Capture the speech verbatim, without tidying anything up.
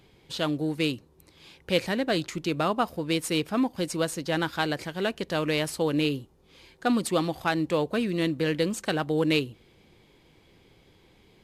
Shanguve. Phetla le baithuti bao ba gobetse fa mokgweetsi wa sejanaga latlhegelwa ke taolo ya sone ka motsi wa mogwanto kwa Union Buildings ka Labone.